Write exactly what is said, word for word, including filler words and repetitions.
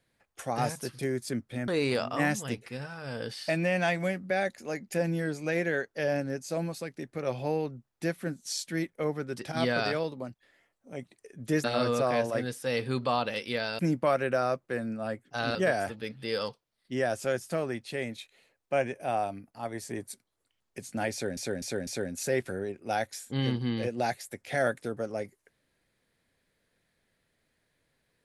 prostitutes That's, and pimps. Really, oh nasty. my gosh. And then I went back like ten years later, and it's almost like they put a whole different street over the D top of the yeah. old one. Like Disney, oh, it's Oh, okay. I all was like gonna say who bought it. Yeah. Disney bought it up and like Uh, that's the yeah, big deal. yeah. So it's totally changed, but um, obviously it's it's nicer and nicer and safer. It lacks it, hmm it lacks the character, but like